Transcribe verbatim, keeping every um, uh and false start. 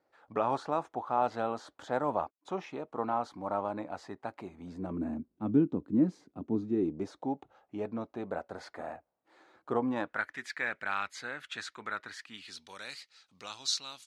Blahoslav pocházel z Přerova, což je pro nás Moravany asi taky významné. A byl to kněz a později biskup Jednoty bratrské. Kromě praktické práce v českobratrských sborech Blahoslav